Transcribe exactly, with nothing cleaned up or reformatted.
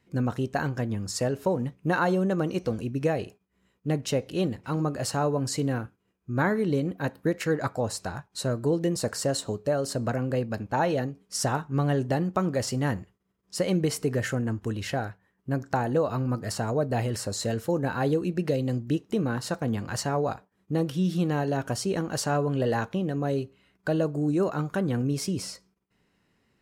na makita ang kanyang cellphone na ayaw naman itong ibigay. Nag-check-in ang mag-asawang sina Marilyn at Richard Acosta sa Golden Success Hotel sa Barangay Bantayan sa Mangaldan, Pangasinan. Sa investigasyon ng pulisya, nagtalo ang mag-asawa dahil sa cellphone na ayaw ibigay ng biktima sa kanyang asawa. Naghihinala kasi ang asawang lalaki na may kalaguyo ang kanyang misis.